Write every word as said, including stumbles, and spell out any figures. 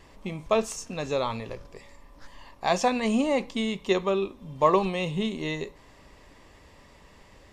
Pimples नज़र आने लगते हैं। ऐसा नहीं है कि केवल बड़ों में ही ये